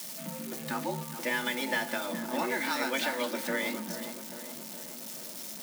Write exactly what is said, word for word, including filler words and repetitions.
Double? Damn, I need that though. I wonder how I wish I rolled a three.